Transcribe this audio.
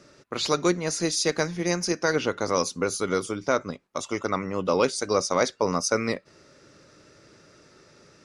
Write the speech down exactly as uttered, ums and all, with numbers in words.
Прошлогодняя сессия Конференции также оказалась безрезультатной, поскольку нам не удалось согласовать полноценный